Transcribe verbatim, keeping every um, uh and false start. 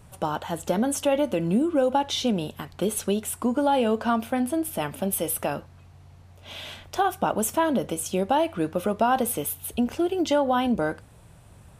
Bot has demonstrated their new robot Shimmy at this week's Google I O conference in San Francisco. ToughBot was founded this year by a group of roboticists, including Joe Weinberg,